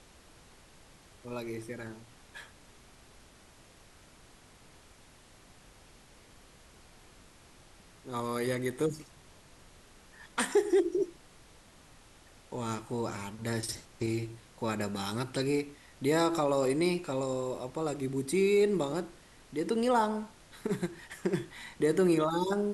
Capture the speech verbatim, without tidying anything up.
Kalau lagi istirahat. Oh ya gitu. Wah, aku ada sih. Aku ada banget lagi. Dia kalau ini kalau apa lagi bucin banget, dia tuh ngilang. Dia tuh ngilang